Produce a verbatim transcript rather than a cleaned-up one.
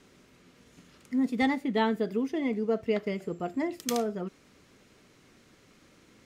Znači, danas je dan za druženje, ljubav, prijateljstvo, partnerstvo. Za...